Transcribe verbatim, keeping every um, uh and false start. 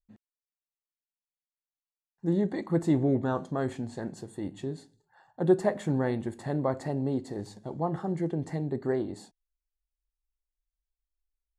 The Ubiquiti wall mount motion sensor features a detection range of ten by ten meters at one hundred ten degrees,